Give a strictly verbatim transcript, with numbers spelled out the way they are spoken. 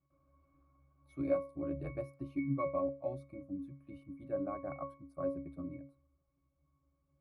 Zuerst wurde der westliche Überbau ausgehend vom südlichen Widerlager abschnittsweise betoniert.